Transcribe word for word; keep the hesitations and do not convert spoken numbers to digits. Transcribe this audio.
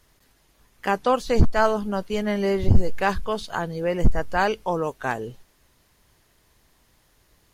Catorce estados no tienen leyes de cascos a nivel estatal o local.